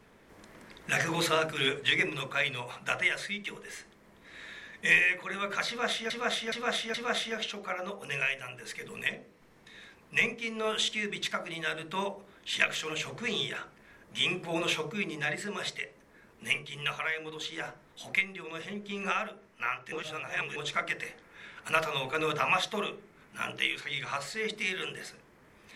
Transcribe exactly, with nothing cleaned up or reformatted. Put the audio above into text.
落語サークルジュゲムの会の伊達康井京です。えー、これは柏市役所からのお願いなんですけどね、年金の支給日近くになると市役所の職員や銀行の職員になりすまして年金の払い戻しや保険料の返金があるなんて人が早く持ちかけて、あなたのお金を騙し取るなんていう詐欺が発生しているんです。